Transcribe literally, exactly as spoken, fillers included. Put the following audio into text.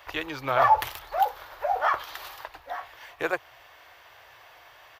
Я не знаю. Я так